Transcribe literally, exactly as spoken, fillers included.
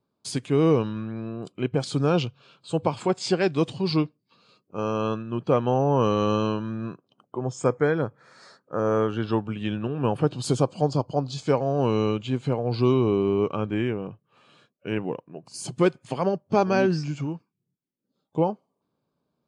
c'est que euh, les personnages sont parfois tirés d'autres jeux, euh, notamment euh, comment ça s'appelle euh, j'ai déjà oublié le nom, mais en fait c'est ça prend ça prend différents euh, différents jeux euh, indés euh, et voilà, donc ça peut être vraiment pas mal du tout. Quoi?